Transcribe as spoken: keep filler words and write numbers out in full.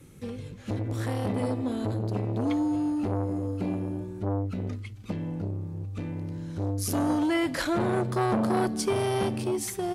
Près des mains doudou, sous les grands cocotiers qui se